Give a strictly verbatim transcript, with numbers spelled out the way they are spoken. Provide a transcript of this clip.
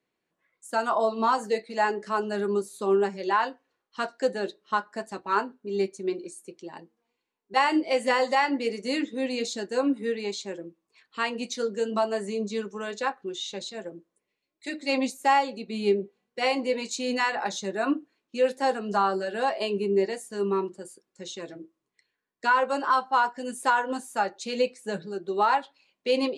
Sana olmaz dökülen kanlarımız sonra helal, hakkıdır hakka tapan milletimin istiklal. Ben ezelden beridir hür yaşadım, hür yaşarım. Hangi çılgın bana zincir vuracakmış şaşarım. Kükremiş sel gibiyim, bendimi çiğner aşarım. Yırtarım dağları, enginlere sığmam taşarım. Garbın afakını sarmışsa çelik zırhlı duvar, benim